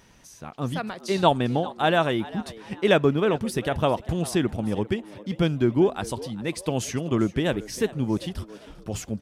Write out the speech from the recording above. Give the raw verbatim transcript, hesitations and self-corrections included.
Ça invite ça énormément à la réécoute. Et la bonne nouvelle en plus, c'est qu'après avoir poncé le premier E P, Ipendugo a sorti une extension de l'E P avec sept nouveaux titres. Pour ce qu'on